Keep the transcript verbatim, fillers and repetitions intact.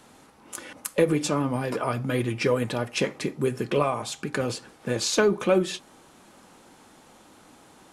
Every time I, I've made a joint, I've checked it with the glass because they're so close.